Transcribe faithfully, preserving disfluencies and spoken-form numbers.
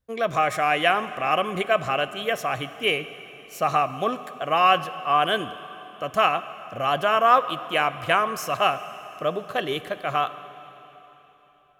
आङ्ग्लभाषायां प्रारम्भिकभारतीयसाहित्ये सः मुल्क् राज् आनन्द् तथा राजाराव् इत्याभ्यां सह प्रमुखलेखकः।